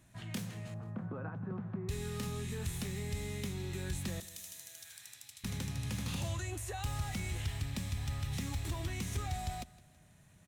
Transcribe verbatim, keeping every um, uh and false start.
but I still feel your fingers there. Holding tight, you pull me through.